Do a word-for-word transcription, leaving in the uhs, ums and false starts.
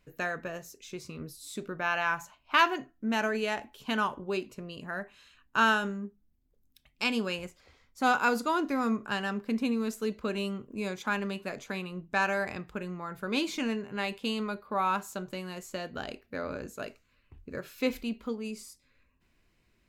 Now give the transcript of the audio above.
The therapist, she seems super badass. Haven't met her yet. Cannot wait to meet her. Um, anyways, so I was going through them and I'm continuously putting, you know, trying to make that training better and putting more information. And, and I came across something that said like there was like either fifty police